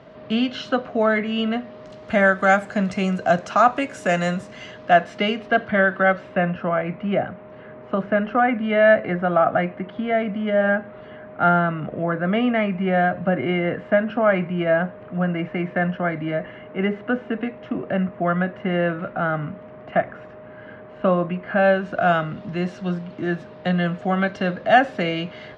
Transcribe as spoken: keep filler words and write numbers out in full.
Each supporting paragraph contains a topic sentence that states the paragraph's central idea. So central idea is a lot like the key idea um, or the main idea, but it, central idea, when they say central idea, it is specific to informative um, text. So because um, this was is an informative essay,